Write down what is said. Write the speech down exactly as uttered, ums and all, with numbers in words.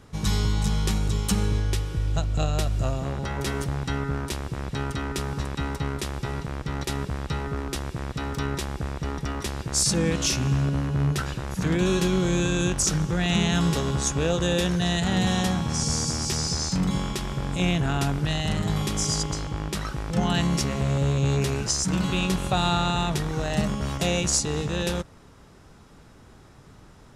Uh-oh. Searching through the roots and brambles, wilderness in our midst. One day, sleeping far away, a cigarette.